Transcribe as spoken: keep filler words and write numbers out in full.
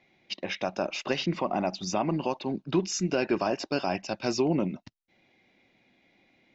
Berichterstatter sprechen von einer Zusammenrottung dutzender gewaltbereiter Personen.